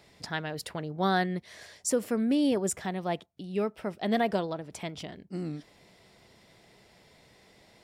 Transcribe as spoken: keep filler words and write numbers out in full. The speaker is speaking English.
the time I was twenty-one. So for me, it was kind of like, you're perf- and then I got a lot of attention. Mm.